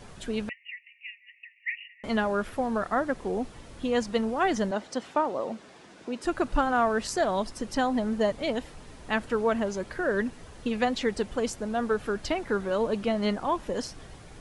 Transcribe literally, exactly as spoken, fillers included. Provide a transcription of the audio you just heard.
Which we ventured to give Mister Grisham in our former article, he has been wise enough to follow. We took upon ourselves to tell him that if, after what has occurred, he ventured to place the member for Tankerville again in office,